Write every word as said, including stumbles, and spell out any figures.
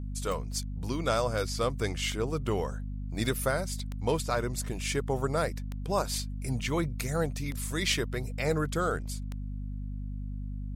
Stones, Blue Nile has something she'll adore. Need it fast? Most items can ship overnight. Plus, enjoy guaranteed free shipping and returns.